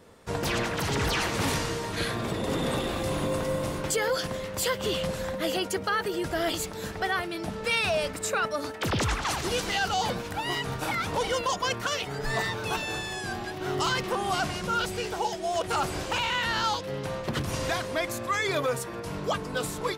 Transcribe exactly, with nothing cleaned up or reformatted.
Joe, Chucky, I hate to bother you guys, but I'm in big trouble. Leave me alone! Oh, you're not my type! I too am immersed in hot water! Help! That makes three of us! What in the sweet